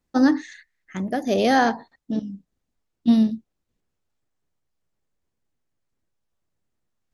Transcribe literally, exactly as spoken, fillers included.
hơn á. Hạnh có thể ờ, ừ, ừ,